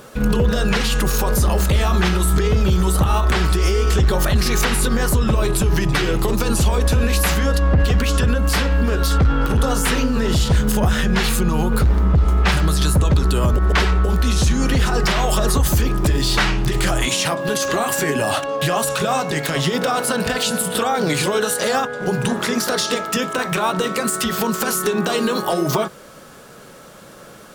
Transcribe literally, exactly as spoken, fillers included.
Oder nicht, du Fotze, auf r b a punkt de. Klick auf N G, findest du mehr so Leute wie Dirk. Und wenn's heute nichts wird, geb ich dir nen Tipp mit. Bruder, sing nicht, vor allem nicht für ne Hook. Dann muss ich das doppelt hören. Und die Jury halt auch, also fick dich. Dicker, ich hab nen Sprachfehler. Ja, ist klar, Dicker, jeder hat sein Päckchen zu tragen. Ich roll das R und du klingst, als steckt Dirk da gerade ganz tief und fest in deinem Over.